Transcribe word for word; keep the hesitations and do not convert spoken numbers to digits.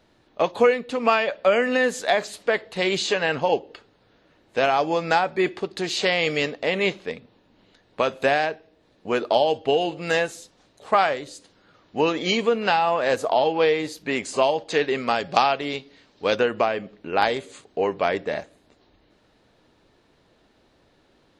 according to my earnest expectation and hope that I will not be put to shame in anything, but that with all boldness Christ will even now as always be exalted in my body, whether by life or by death.